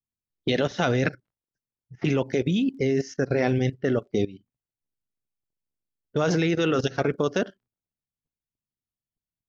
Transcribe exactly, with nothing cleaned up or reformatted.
Quiero saber si lo que vi es realmente lo que vi. ¿Tú has leído los de Harry Potter?